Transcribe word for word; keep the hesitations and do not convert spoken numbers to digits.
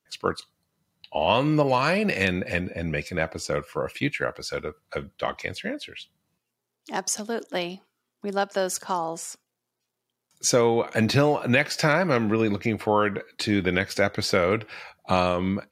experts on the line and and and make an episode for a future episode of, of Dog Cancer Answers. Absolutely. We love those calls. So until next time, I'm really looking forward to the next episode. Um,